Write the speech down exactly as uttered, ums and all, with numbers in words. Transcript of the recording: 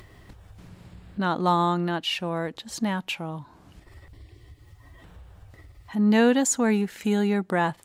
Not long, not short, just natural. And notice where you feel your breath